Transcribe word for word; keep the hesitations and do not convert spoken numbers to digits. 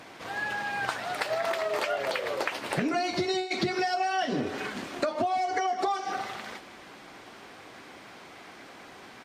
Henry kini Kim Lerang, Kapol Kelakut.